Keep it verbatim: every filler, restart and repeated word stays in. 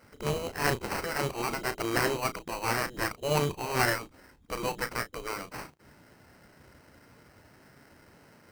He has a serial on it that the men want to provide their own oil to lubricate the wheels.